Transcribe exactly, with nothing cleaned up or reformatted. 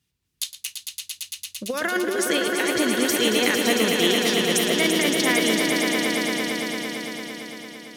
Goron Dutse ƙaton dutse ne a Kano da yake da sanannen tarihi.